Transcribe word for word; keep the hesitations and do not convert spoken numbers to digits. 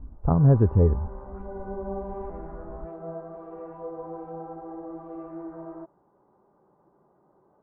Tom hesitated.